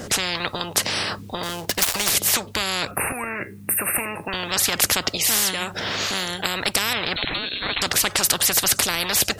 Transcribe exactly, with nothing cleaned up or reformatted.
gesehen und, und es nicht super cool zu finden, was jetzt gerade ist, ja. Ähm, egal, eben, wie du gesagt hast, ob es jetzt was Kleines betrifft,